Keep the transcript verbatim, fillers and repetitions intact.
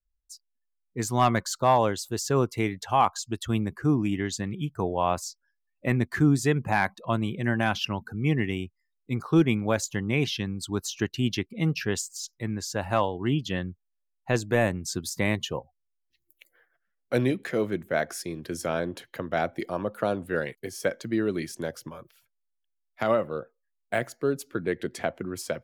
Islamic scholars facilitated talks between the coup leaders and ECOWAS, and the coup's impact on the international community, including Western nations with strategic interests in the Sahel region, has been substantial. A new COVID vaccine designed to combat the Omicron variant is set to be released next month. However, experts predict a tepid reception